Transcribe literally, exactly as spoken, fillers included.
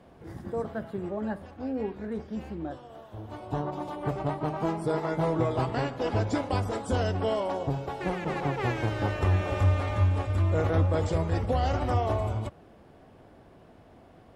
Tortas chingonas, uh, riquísimas. Se me nubló la mente y me eché un vaso en seco. En el pecho mi cuerno.